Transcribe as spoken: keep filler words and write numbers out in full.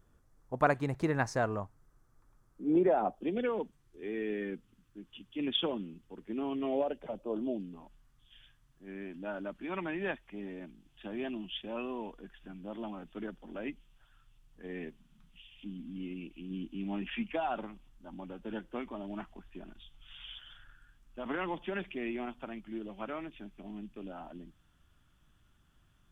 o para quienes quieren hacerlo? Mirá, primero, eh, ¿quiénes son? Porque no, no abarca a todo el mundo. Eh, la, la primera medida es que se había anunciado extender la moratoria por ley eh, y, y, y modificar la moratoria actual con algunas cuestiones. La primera cuestión es que iban a estar incluidos los varones. En este momento la, la